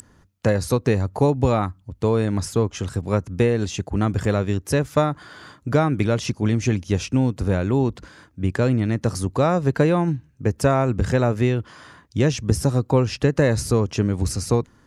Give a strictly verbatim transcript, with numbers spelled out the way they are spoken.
טייסות הקוברה, אותו מסוק של חברת בל שכונה בחיל האוויר צפה, גם בגלל שיקולים של התיישנות ועלות, בעיקר ענייני תחזוקה, וכיום בצה"ל, בחיל האוויר, יש בסך הכל שתי טייסות שמבוססות